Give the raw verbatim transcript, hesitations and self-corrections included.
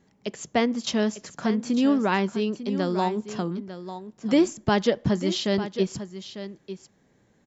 expenditures to continue rising in the long term, this budget position is